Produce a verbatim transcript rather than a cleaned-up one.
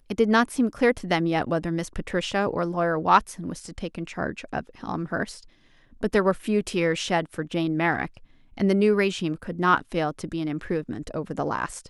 It did not seem clear to them yet whether Miss Patricia or Lawyer Watson was to take in charge of Elmhurst, but there were few tears shed for Jane Merrick, and the new regime could not fail to be an improvement over the last.